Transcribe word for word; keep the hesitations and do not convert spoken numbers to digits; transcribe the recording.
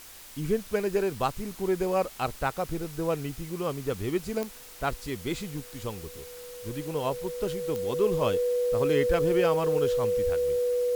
Event ম্যানেজারের বাতিল করে দেওয়ার আর টাকা ফেরত দেওয়ার নীতিগুলো আমি যা ভেবেছিলাম তার চেয়ে বেশি যুক্তিসঙ্গত। যদি কোনো অপ্রত্যাশিত বদল হয় তাহলে এটা ভেবে আমার মনে শান্তি থাকবে।